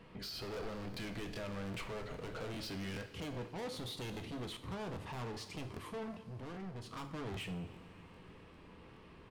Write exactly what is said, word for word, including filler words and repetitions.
so that when we do get downrange work, a cohesive unit. Haywood also stated he was proud of how his team performed during this operation.